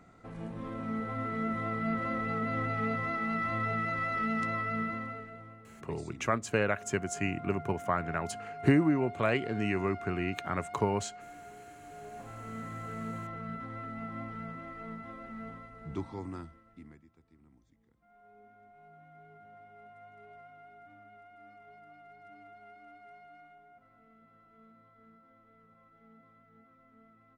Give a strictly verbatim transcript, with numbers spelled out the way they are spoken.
With transfer activity, Liverpool finding out who we will play in the Europa League, and of course duchovná i meditatívna muzika.